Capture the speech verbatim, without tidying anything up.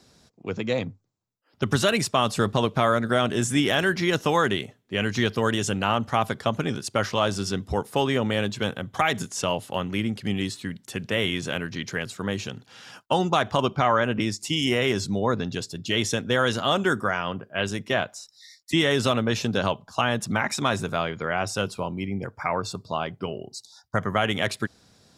with a game. The presenting sponsor of Public Power Underground is the Energy Authority. The Energy Authority is a nonprofit company that specializes in portfolio management and prides itself on leading communities through today's energy transformation. Owned by public power entities, T E A is more than just adjacent. They're as underground as it gets. T E A is on a mission to help clients maximize the value of their assets while meeting their power supply goals by providing expertise